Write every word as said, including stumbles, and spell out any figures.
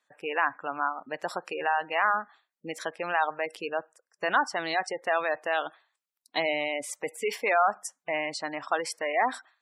הקהילה, כלומר, בתוך הקהילה הגאה מתחלקים להרבה קהילות קטנות שהן נהיות יותר ויותר אה, ספציפיות אה, שאני יכול להשתייך,